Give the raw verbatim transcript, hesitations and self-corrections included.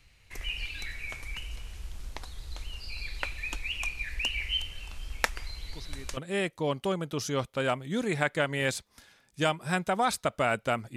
E K:n toimitusjohtaja Jyri Häkämies ja häntä vastapäätä